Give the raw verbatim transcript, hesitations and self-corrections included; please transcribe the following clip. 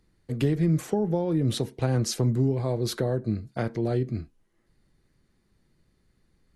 and gave him four volumes of plants from Boerhaave's garden at Leiden.